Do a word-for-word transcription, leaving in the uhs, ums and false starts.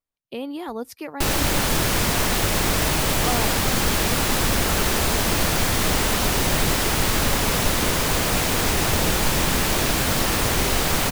And yeah, let's get right into it.